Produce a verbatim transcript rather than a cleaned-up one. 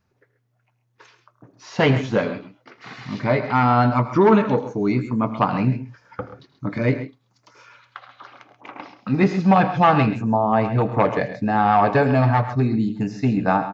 safe zone. Okay, and I've drawn it up for you from my planning. Okay, and this is my planning for my hill project. Now I don't know how clearly you can see that